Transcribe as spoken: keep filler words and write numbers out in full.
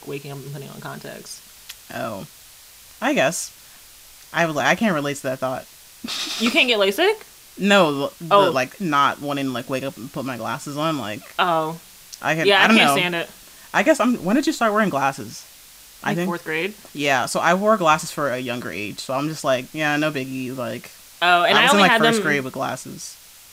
waking up and putting on contacts. Oh. I guess. I would, I can't relate to that thought. You can't get LASIK? No, the, oh. the, like, not wanting to, like, wake up and put my glasses on, like... Oh. I can, yeah, I, I don't can't know. stand it. I guess, I'm... when did you start wearing glasses? Like I think fourth grade? Yeah, so I wore glasses for a younger age, so I'm just like, yeah, no biggie, like... Oh, and I, was I only in, like, had first them... grade with glasses.